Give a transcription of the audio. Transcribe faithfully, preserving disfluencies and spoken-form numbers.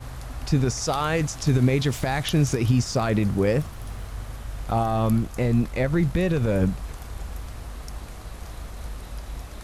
to the sides, to the major factions that he sided with. Um, and every bit of the